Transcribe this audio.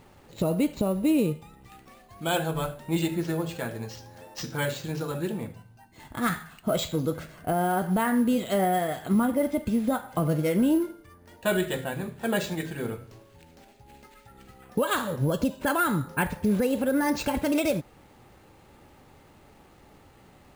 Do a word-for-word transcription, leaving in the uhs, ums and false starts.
Tabii tabii. Merhaba, Nice Pizza'ya hoş geldiniz. Siparişlerinizi alabilir miyim? Ah, hoş bulduk. Ee, ben bir e, margarita pizza alabilir miyim? Tabii ki efendim, hemen şimdi getiriyorum. Wow, vakit tamam. Artık pizzayı fırından çıkartabilirim.